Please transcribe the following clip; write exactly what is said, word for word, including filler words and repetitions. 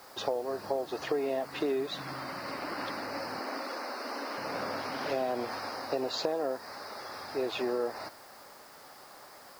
This holder holds a three amp fuse, and in the center is your